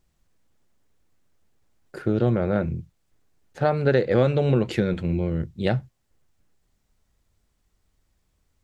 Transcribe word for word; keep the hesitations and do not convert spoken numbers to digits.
그러면은 사람들의 애완동물로 키우는 동물이야?